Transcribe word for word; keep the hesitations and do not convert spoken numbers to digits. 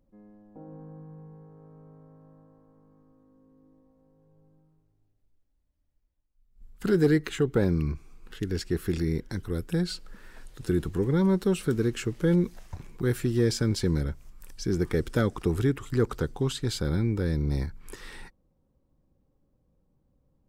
Φρεντερίκ Σοπέν, φίλες και φίλοι ακροατές του τρίτου προγράμματος. Φρεντερίκ Σοπέν που έφυγε σαν σήμερα στις δεκαεπτά Οκτωβρίου του χίλια οκτακόσια σαράντα εννέα.